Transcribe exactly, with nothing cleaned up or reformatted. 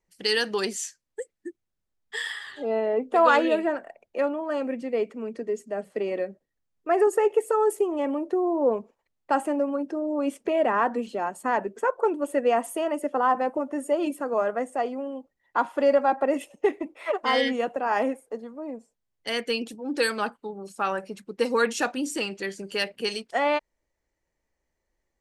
Freira dois. É, então, aí eu já eu não lembro direito muito desse da Freira. Mas eu sei que são assim, é muito. Tá sendo muito esperado já, sabe? Sabe quando você vê a cena e você fala, ah, vai acontecer isso agora, vai sair um. A freira vai aparecer ali atrás. É tipo isso. É, tem tipo um termo lá que o povo fala que é tipo terror de shopping center, assim, que é aquele. É.